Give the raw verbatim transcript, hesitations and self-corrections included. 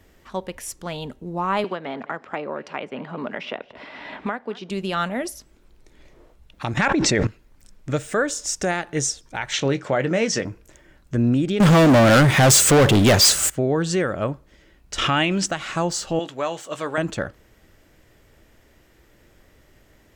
help explain why women are prioritizing homeownership. Mark, would you do the honors? I'm happy to. The first stat is actually quite amazing. The median homeowner has forty, yes, four zero, times the household wealth of a renter.